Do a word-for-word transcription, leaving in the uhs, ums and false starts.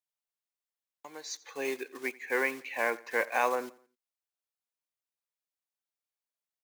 Thomas played recurring character Alan